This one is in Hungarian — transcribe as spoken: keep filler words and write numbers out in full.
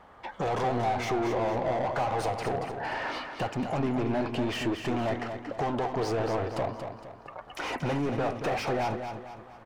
romlásul a, a kárhozatról. Tehát addig még nem késő, tényleg gondolkozz el rajta. Menjél be a te saját